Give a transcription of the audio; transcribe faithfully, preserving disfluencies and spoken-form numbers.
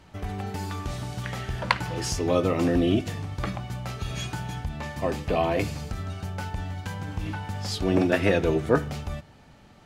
Place the leather underneath. Hard die. Swing the head over.